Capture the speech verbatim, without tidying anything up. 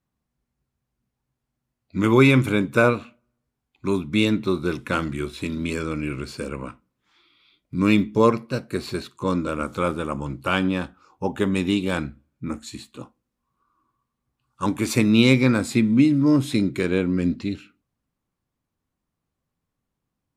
Me voy a enfrentar los vientos del cambio sin miedo ni reserva. No importa que se escondan atrás de la montaña o que me digan no existo. Aunque se nieguen a sí mismos sin querer mentir.